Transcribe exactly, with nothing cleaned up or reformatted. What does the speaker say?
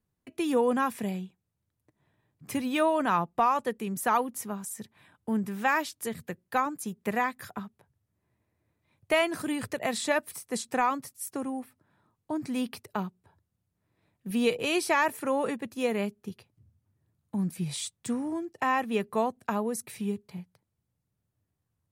Die Jona frei. Der Jona badet im Salzwasser und wäscht sich den ganzen Dreck ab. Dann kriecht er erschöpft den Strand auf und liegt ab. Wie ist er froh über die Rettung? Und wie staunt er, wie Gott alles geführt hat.